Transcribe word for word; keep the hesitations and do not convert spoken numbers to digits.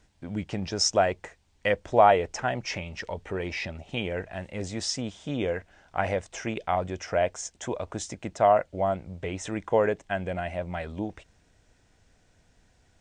we can just like apply a time change operation here. And as you see here, I have three audio tracks, two acoustic guitar, one bass recorded, and then I have my loop.